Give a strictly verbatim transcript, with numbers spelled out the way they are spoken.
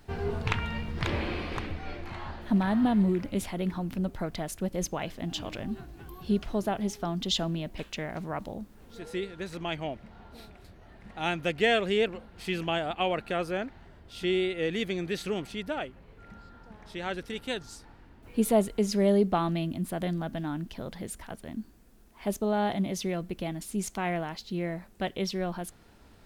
Hamad Mahmoud is heading home from the protest with his wife and children. He pulls out his phone to show me a picture of rubble. See, this is my home. And the girl here, she's my our cousin. She uh, living in this room. She died. She has three kids. He says Israeli bombing in southern Lebanon killed his cousin. Hezbollah and Israel began a ceasefire last year, but Israel has